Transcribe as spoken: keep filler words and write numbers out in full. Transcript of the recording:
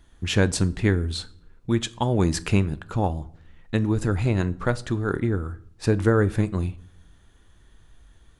shed some tears, which always came at call, and with her hand pressed to her ear, said very faintly,